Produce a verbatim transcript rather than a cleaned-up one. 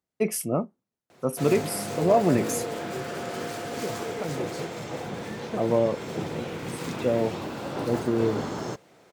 Nix, ne? Das mit X, das war wohl nix. Ja, kein Witz. Aber es gibt ja auch Leute